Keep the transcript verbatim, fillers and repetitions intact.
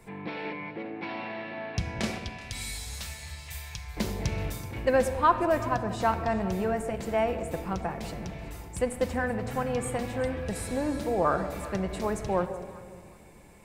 The most popular type of shotgun in the U S A today is the pump action. Since the turn of the twentieth century, the smooth bore has been the choice for